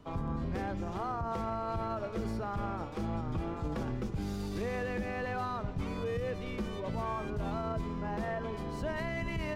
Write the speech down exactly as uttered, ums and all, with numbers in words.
At the heart of the sun, really, really wanna be with you. I wanna love you madly, saying it